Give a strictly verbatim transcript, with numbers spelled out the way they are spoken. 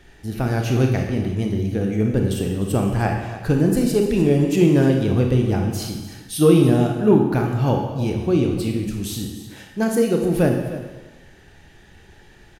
放下去会改变里面的一个原本的水流状态，可能这些病原菌呢也会被养起，所以呢入缸后也会有几率出事。那这个部分